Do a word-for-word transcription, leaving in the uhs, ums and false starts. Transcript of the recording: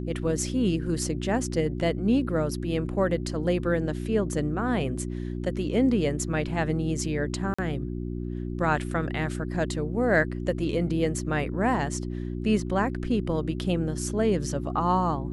It was he who suggested that Negroes be imported to labor in the fields and mines, that the Indians might have an easier time. Brought from Africa to work, that the Indians might rest, these black people became the slaves of all.